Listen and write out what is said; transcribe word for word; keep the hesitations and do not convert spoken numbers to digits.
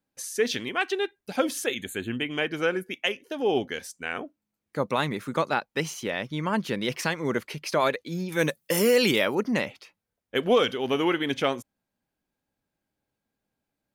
decision. Imagine a host city decision being made as early as the eighth of August now. God blimey, if we got that this year, can you imagine? The excitement would have kickstarted even earlier, wouldn't it? It would, although there would have been a chance